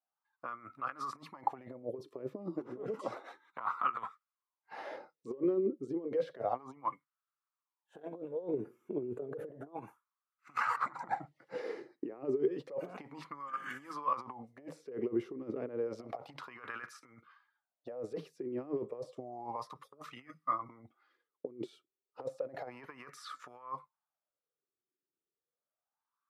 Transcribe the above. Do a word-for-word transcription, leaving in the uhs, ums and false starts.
Ähm, nein, es ist nicht mein Kollege Moritz Pfeiffer. Ja, hallo. Sondern Simon Geschke. Hallo Simon. Schönen guten Morgen und danke für die Blumen. Ja, also ich glaube, es geht nicht nur mir so, also du giltst ja, glaube ich, schon als einer der Sympathieträger der letzten ja, sechzehn Jahre warst du, warst du Profi ähm, und hast deine Karriere jetzt vor